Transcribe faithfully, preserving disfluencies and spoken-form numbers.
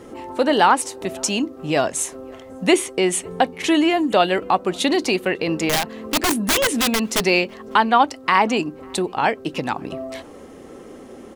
for the last fifteen years. This is a trillion dollar opportunity for India because these women today are not adding to our economy.